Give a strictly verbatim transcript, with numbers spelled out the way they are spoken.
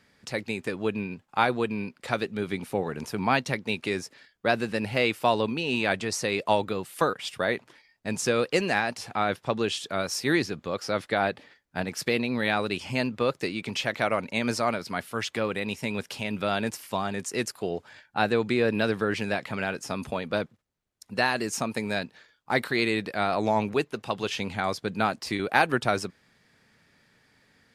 technique that wouldn't I wouldn't covet moving forward. And so my technique is, rather than, hey, follow me, I just say, I'll go first, right? And so in that, I've published a series of books. I've got an expanding reality handbook that you can check out on Amazon. It was my first go at anything with Canva, and it's fun. It's it's cool. Uh, there will be another version of that coming out at some point, but that is something that I created uh, along with the publishing house, but not to advertise it.